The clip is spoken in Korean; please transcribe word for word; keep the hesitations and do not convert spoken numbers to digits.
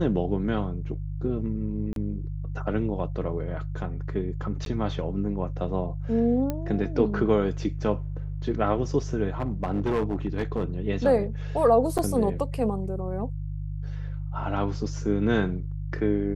먹으면 조금 다른 것 같더라고요. 약간 그 감칠맛이 없는 것 같아서. 근데 또 음. 그걸 직접 즉 라구 소스를 한번 만들어 보기도 했거든요, 예전에. 네. 어, 라구 소스는 근데 어떻게 만들어요? 아, 라구 소스는 그